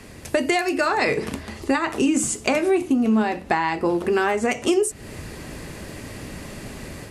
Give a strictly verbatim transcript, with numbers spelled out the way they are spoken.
But there we go. That is everything in my bag organizer. In